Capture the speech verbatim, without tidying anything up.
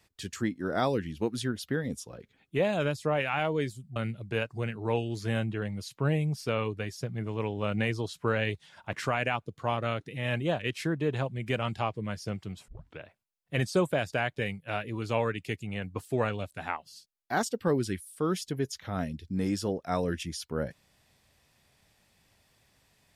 to treat your allergies. What was your experience like? Yeah, that's right. I always run a bit when it rolls in during the spring. So they sent me the little uh, nasal spray. I tried out the product, and yeah, it sure did help me get on top of my symptoms for the day. And it's so fast acting, uh, it was already kicking in before I left the house. Astepro is a first of its kind nasal allergy spray.